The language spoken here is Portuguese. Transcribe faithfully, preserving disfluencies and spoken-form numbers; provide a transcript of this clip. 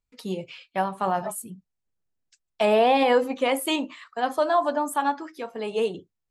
Turquia. E ela falava assim. É, eu fiquei assim. Quando ela falou, não, eu vou dançar na Turquia. Eu falei, e aí?